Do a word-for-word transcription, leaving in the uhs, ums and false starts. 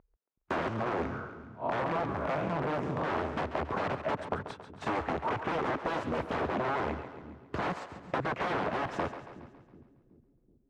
Experts, so you can quickly replace the faulty wiring. Plus, if you can access